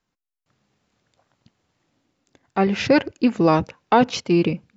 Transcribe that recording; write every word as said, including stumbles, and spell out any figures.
алишер и влад а четыре